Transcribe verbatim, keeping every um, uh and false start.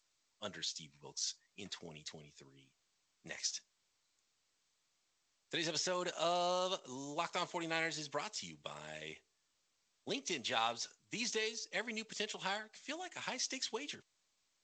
under Steve Wilks in twenty twenty-three. Next. Today's episode of Locked On forty-niners is brought to you by LinkedIn Jobs. These days, every new potential hire can feel like a high-stakes wager.